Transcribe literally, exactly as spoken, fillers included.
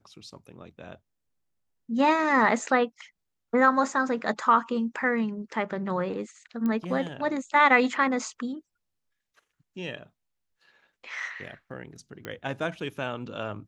or something like that. Yeah, it's like it almost sounds like a talking, purring type of noise. I'm like, "What Yeah. what is that? Are you trying to speak?" Yeah. Yeah, purring is pretty great. I've actually found um,